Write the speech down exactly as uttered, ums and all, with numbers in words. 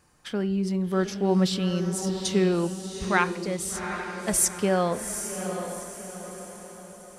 Actually using virtual machines to practice a skill.